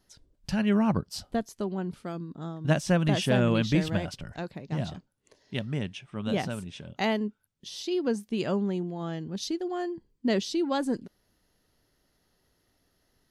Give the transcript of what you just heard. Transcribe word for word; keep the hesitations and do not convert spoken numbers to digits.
Tanya Roberts. That's the one from um, That seventies that Show and Beastmaster. Right? Okay, gotcha. Yeah. yeah, Midge from That yes. seventies Show. And she was the only one. Was she the one? No, she wasn't.